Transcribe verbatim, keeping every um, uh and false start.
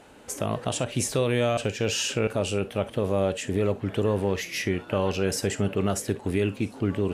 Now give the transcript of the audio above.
Ta nasza historia przecież każe traktować wielokulturowość, to, że jesteśmy tu na styku wielkich kultur,